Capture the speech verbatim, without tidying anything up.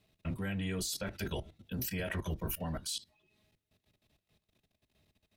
A grandiose spectacle in theatrical performance.